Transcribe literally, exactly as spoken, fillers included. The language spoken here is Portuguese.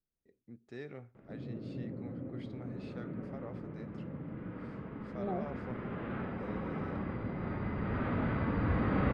inteiro, a gente co- costuma rechear com farofa dentro. Nossa, Farofa, é,